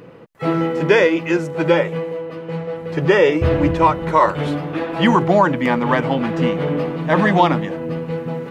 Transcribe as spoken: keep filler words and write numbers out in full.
Today is the day. Today we talk cars. You were born to be on the Red Holman team. Every one of you.